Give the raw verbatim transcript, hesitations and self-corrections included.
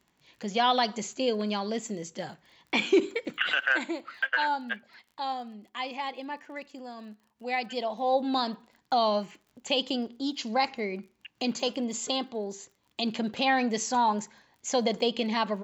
Because y'all like to steal when y'all listen to stuff. um, um, I had in my curriculum where I did a whole month of taking each record and taking the samples and comparing the songs so that they can have a